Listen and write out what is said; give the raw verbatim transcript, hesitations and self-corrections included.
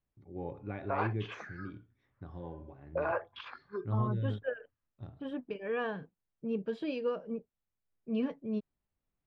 我来来一个群里，然后玩这样，然后哦，就呢，是啊、就是别人，你不是一个你你你。